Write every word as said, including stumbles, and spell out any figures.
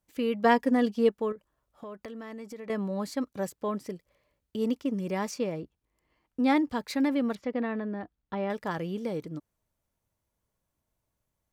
Feedback നൽകിയപ്പോൾ hotel മാനേജരുടെ മോശം റെസ്പൊൺസിൽ എനിക്ക് നിരാശയായി. ഞാൻ ഭക്ഷണ വിമർശകനാണെന്ന് അയാൾക്ക് അറിയില്ലായിരുന്നു.